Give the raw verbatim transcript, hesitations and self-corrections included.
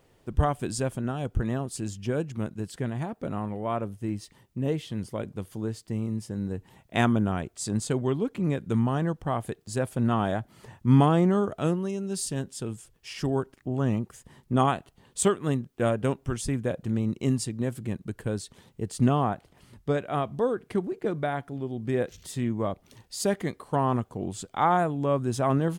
The prophet Zephaniah pronounces judgment that's going to happen on a lot of these nations like the Philistines and the Ammonites. And so we're looking at the minor prophet Zephaniah, minor only in the sense of short length, not certainly uh, don't perceive that to mean insignificant, because it's not. But uh, Bert, could we go back a little bit to uh, Second Chronicles? I love this. I'll never